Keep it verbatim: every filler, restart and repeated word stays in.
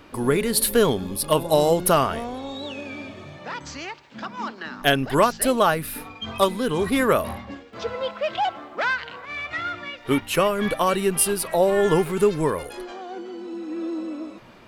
Greatest films of all time. That's it. Come on now. And Let's brought sing. to life a little hero. Jiminy Cricket? Right. Who charmed audiences all over the world.